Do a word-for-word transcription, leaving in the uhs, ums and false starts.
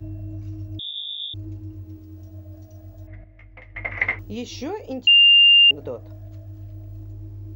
Еще интересный анекдот.